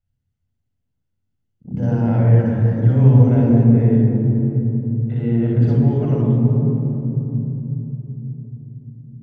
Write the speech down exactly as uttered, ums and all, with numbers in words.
Ya, a ver, yo realmente eh, empecé un poco con lo mismo.